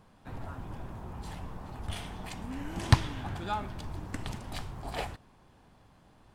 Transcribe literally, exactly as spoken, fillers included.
교장.